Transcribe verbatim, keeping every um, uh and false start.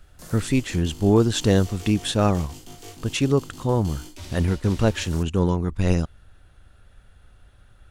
Her features bore the stamp of deep sorrow, but she looked calmer, and her complexion was no longer pale.